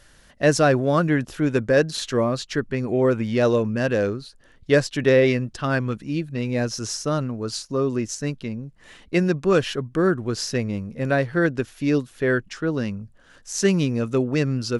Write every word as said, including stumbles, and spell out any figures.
As I wandered through the bedstraws, tripping o'er the yellow meadows, yesterday in time of evening, as the sun was slowly sinking, in the bush a bird was singing, and I heard the fieldfare trilling, singing of the whims of